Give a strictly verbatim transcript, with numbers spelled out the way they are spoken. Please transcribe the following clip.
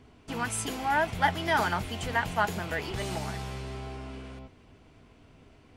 you want to see more of, let me know and I'll feature that flock member even more.